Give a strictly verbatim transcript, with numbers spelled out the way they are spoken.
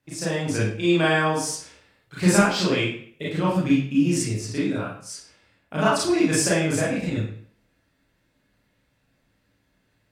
meetings and emails, because actually it can often be easier to do that. And that's really the same as anything.